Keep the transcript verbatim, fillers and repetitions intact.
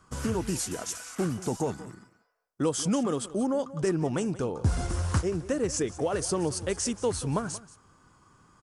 noticias punto com. Los números uno del momento. Entérese cuáles son los éxitos más